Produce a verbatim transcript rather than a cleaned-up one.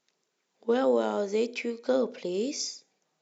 Where were they to go, please?